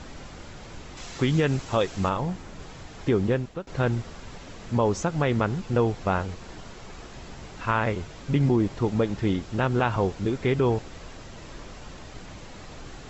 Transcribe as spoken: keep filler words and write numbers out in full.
Quý nhân Hợi Mão, tiểu nhân Tuất Thân. Màu sắc may mắn nâu vàng. hai. Đinh Mùi thuộc mệnh Thủy, nam La Hầu, nữ Kế Đô.